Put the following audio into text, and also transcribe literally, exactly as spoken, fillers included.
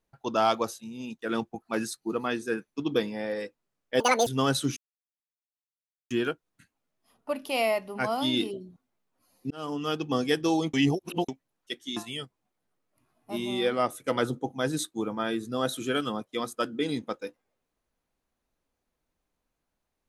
cor da água, assim, que ela é um pouco mais escura, mas é, tudo bem. É, é, não é sujeira. Por quê? É do aqui, mangue? Não, não é do mangue. É do Irru, que é aquizinho. Uhum. E ela fica mais um pouco mais escura, mas não é sujeira, não. Aqui é uma cidade bem limpa até.